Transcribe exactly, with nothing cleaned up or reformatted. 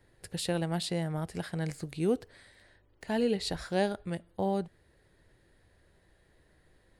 תתקשר למה שאמרתי לכם על זוגיות, קל לי לשחרר מאוד.